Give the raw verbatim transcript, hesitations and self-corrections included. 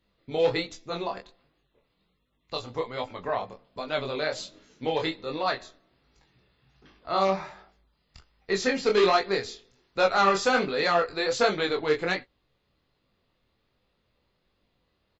More heat than light. Doesn't put me off my grub, but nevertheless, more heat than light. Uh, it seems to me like this, that our assembly, our, the assembly that we're connected